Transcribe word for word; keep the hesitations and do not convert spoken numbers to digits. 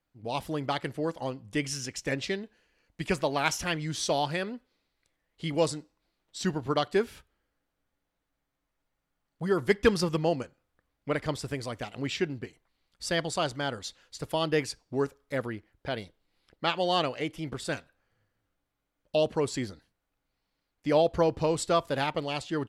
waffling back and forth on Diggs' extension because the last time you saw him, he wasn't super productive. We are victims of the moment when it comes to things like that, and we shouldn't be. Sample size matters. Stefon Diggs worth every penny. Matt Milano, eighteen percent. All-pro season. The all-pro post stuff that happened last year with